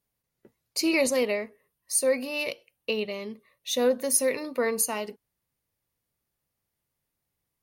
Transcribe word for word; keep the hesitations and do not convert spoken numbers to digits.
Two years later, Sergei Adin showed the certain Burnside